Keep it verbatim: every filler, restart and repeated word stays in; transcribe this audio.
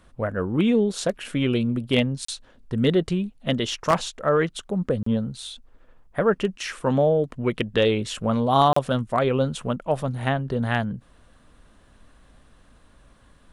Where the real sex feeling begins, timidity and distrust are its companions. Heritage from old wicked days, when love and violence went often hand in hand.